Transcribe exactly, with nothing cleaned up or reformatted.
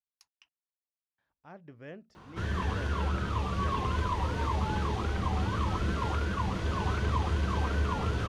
Advent ni